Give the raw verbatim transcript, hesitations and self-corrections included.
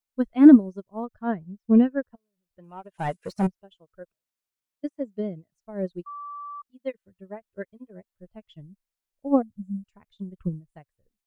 With animals of all kinds, whenever color has been modified for some special purpose, this has been, as far as we can, either for direct or indirect protection, or as an attraction between the sexes.